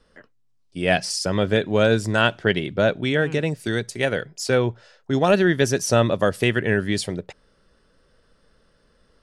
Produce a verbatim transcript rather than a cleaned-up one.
Yes, some of it was not pretty, but we are mm. getting through it together. So we wanted to revisit some of our favorite interviews from the past.